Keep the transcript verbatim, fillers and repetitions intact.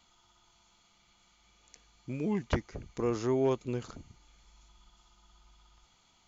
мультик про животных